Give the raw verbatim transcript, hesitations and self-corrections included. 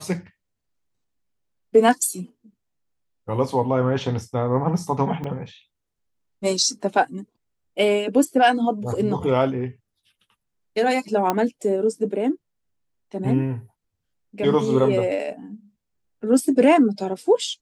نفسك؟ بنفسي. خلاص والله ماشي، هنست- هنصطادهم احنا، ماشي. ماشي اتفقنا. آه بص بقى انا هطبخ ايه هتطبخي النهارده. على ايه؟ ايه رأيك لو عملت رز برام؟ تمام. امم ايه رز برام جنبيه ده؟ آه، رز برام ما تعرفوش؟